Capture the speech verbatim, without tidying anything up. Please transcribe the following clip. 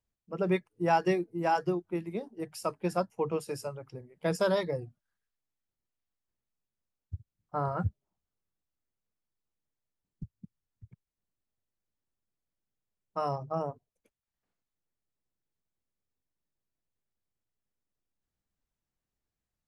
मतलब एक यादें यादों के लिए एक सबके साथ फोटो सेशन रख लेंगे, कैसा रहेगा ये? हाँ। हाँ। हाँ।